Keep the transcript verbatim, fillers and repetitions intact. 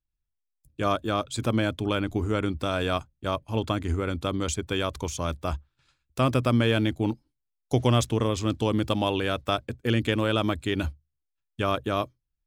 Ja, ja sitä meidän tulee niin kuin hyödyntää ja, ja halutaankin hyödyntää myös sitten jatkossa, että tämä on tätä meidän niin kuin kokonaisturvallisuuden toimintamallia, että, että elinkeinoelämäkin ja, ja